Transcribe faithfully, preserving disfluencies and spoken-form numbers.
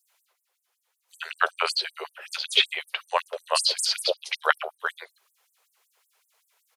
And for those two, it has achieved one of the most successful record-breaking